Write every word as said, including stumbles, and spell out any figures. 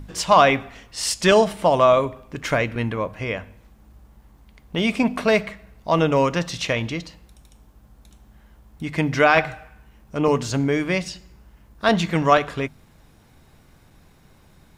type still follow the trade window up here. Now you can click on an order to change it. You can drag an order to move it, and you can right click